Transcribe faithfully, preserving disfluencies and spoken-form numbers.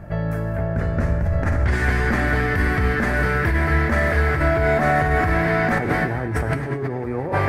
はい、やはり先ほど同様